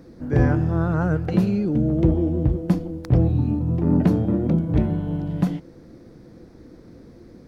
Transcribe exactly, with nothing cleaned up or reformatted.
behind the old tree.